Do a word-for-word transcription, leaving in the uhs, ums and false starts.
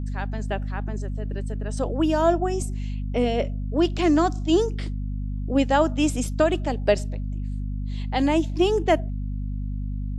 happens, that happens, et cetera, et cetera. So we always, uh, we cannot think without this historical perspective. And I think that